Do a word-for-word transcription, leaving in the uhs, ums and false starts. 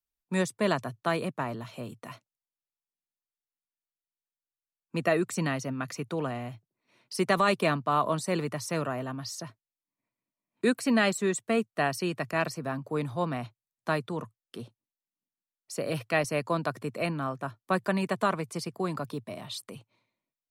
myös pelätä tai epäillä heitä. Mitä yksinäisemmäksi tulee, sitä vaikeampaa on selvitä seuraelämässä. Yksinäisyys peittää siitä kärsivän kuin home tai turkki. Se ehkäisee kontaktit ennalta, vaikka niitä tarvitsisi kuinka kipeästi.